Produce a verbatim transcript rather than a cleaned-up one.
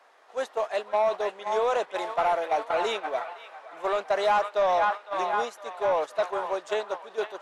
Questo è il modo migliore per imparare l'altra lingua. Il volontariato linguistico sta coinvolgendo più di